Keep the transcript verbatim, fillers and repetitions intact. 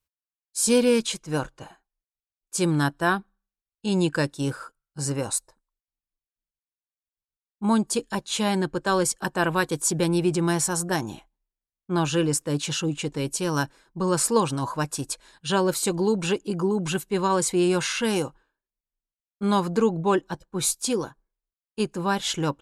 Серия четвертая. Темнота и никаких звезд. Монти отчаянно пыталась оторвать от себя невидимое создание. Но жилистое чешуйчатое тело было сложно ухватить, жало все глубже и глубже впивалось в ее шею. Но вдруг боль отпустила, и тварь шлепнулась